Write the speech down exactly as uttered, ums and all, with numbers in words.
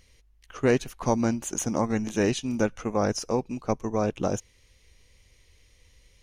Creative Commons is an organization that provides open copyright licenses.